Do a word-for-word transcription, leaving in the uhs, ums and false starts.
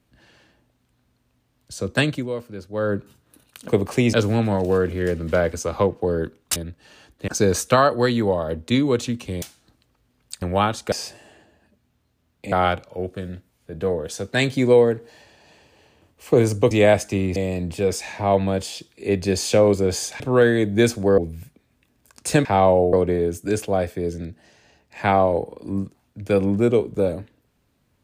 So thank you, Lord, for this word. But please, there's one more word here in the back. It's a hope word. And it says, start where you are. Do what you can. And watch God, God open the door. So thank you, Lord, for this book, Ecclesiastes, and just how much it just shows us temporary this world, temp- how it is, this life is, and how the little, the